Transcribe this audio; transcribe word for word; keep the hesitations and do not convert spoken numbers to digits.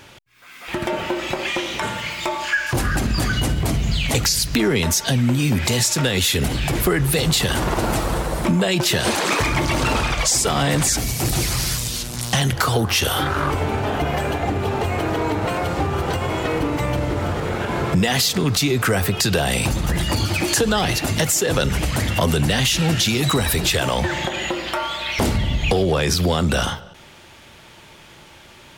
Experience a new destination for adventure, nature, science, and culture. National Geographic Today. Tonight at seven on the National Geographic Channel. Always wonder.